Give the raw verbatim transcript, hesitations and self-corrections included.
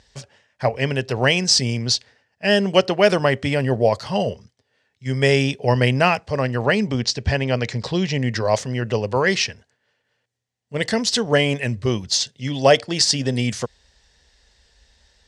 how imminent the rain seems, and what the weather might be on your walk home. You may or may not put on your rain boots depending on the conclusion you draw from your deliberation. When it comes to rain and boots, you likely see the need for